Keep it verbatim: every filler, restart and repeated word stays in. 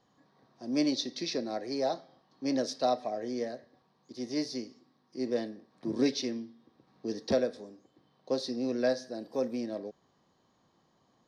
And many institutions are here, many staff are here. It is easy even to reach him with the telephone, costing you less than call me in a